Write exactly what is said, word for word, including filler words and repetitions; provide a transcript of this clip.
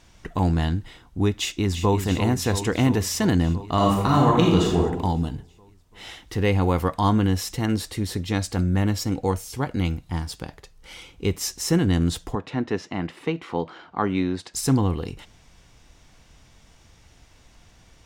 omen, which is both an ancestor and a synonym of our English word omen. Today, however, ominous tends to suggest a menacing or threatening aspect. Its synonyms, portentous and fateful, are used similarly.